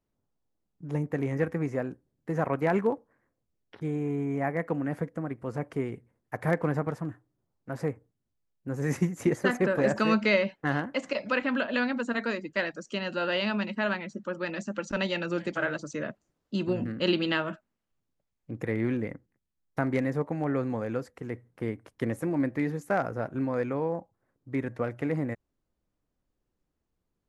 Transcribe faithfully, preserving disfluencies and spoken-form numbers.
la inteligencia artificial desarrolle algo que haga como un efecto mariposa que acabe con esa persona. No sé, no sé si, si eso se Exacto, puede es como hacer. que, Ajá, es que, por ejemplo, le van a empezar a codificar, entonces quienes lo vayan a manejar van a decir, pues bueno, esa persona ya no es útil para la sociedad. Y boom, ujú, eliminado. increíble. También eso como los modelos que, le, que, que en este momento y eso está, o sea, el modelo virtual que le genera